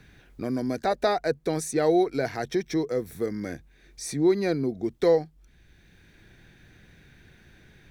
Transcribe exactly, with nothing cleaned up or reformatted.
Nɔnɔmetata etɔ̃ siawo le hatsotso eve me siwo nye nogotɔ,